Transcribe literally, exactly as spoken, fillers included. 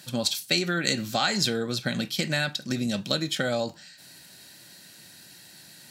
His most favored advisor was apparently kidnapped, leaving a bloody trail